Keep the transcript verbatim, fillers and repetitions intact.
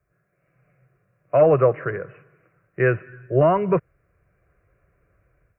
All adultery is. Is long before